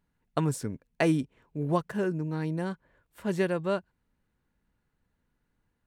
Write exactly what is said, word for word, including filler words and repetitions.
ꯑꯃꯁꯨꯡ ꯑꯩ ꯋꯥꯈꯜ ꯅꯨꯡꯉꯥꯏꯅ ꯐꯖꯔꯕ